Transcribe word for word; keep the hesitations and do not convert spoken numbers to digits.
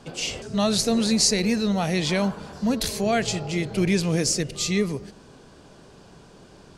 Nós estamos inseridos numa região muito forte de turismo receptivo.